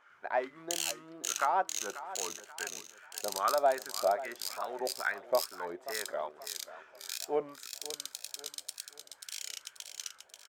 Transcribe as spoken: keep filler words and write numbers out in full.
einen eigenen Rat nicht folgst. Normalerweise sage ich, hau doch einfach Leute raus. Und, und